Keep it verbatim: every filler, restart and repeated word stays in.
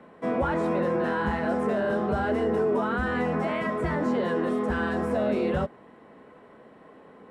Watch me tonight, I'll turn blood into wine. Pay attention this time so you don't